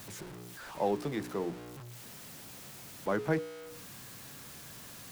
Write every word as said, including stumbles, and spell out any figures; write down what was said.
아 어떤 게 있을까요? 말파이